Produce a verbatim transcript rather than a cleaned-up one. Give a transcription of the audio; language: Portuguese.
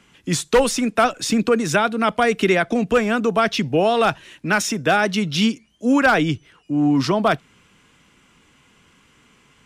Estou sintonizado na Paiquerê, acompanhando o bate-bola na cidade de Uraí. O João Batista